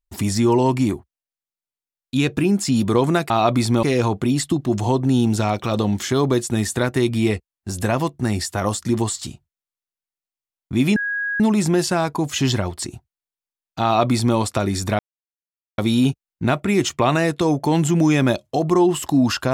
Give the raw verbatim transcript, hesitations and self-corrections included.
fyziológiu. Je princíp rovnaký, aby sme jeho prístupu vhodným základom všeobecnej stratégie zdravotnej starostlivosti. Vyvinuli sme sa ako všežravci. A aby sme ostali zdraví, naprieč planétou konzumujeme obrovskú škálu